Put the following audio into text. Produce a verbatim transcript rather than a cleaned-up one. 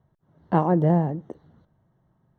أعداد